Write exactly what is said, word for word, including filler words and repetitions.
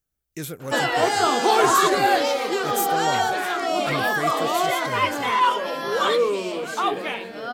isn't what's important. It's the love and the faith that sustains. Okay.